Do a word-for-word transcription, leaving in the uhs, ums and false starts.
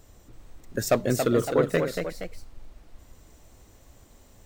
The subinsular cortex